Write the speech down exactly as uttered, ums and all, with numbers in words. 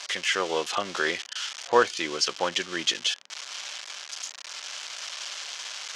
control of Hungary, Horthy was appointed regent.